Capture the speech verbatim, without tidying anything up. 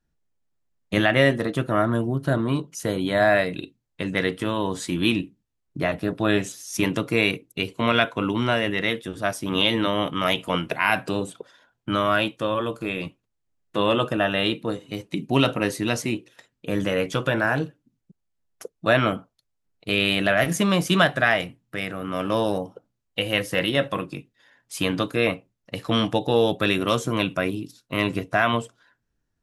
El área del derecho que más me gusta a mí sería el, el derecho civil, ya que pues siento que es como la columna del derecho, o sea, sin él no, no hay contratos, no hay todo lo que, todo lo que la ley pues estipula, por decirlo así. El derecho penal, bueno, eh, la verdad que sí me, sí me atrae, pero no lo ejercería porque siento que es como un poco peligroso en el país en el que estamos